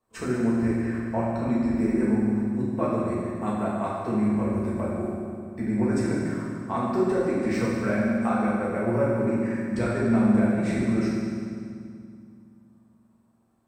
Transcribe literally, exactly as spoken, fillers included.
বছরের মধ্যে অর্থনীতিতে এবং উৎপাদনে আমরা আত্মনির্ভর হতে পারব। তিনি বলেছিলেন, আন্তর্জাতিক যেসব ব্র্যান্ড আজ আমরা ব্যবহার করি, যাদের নাম জানি, সেগুলো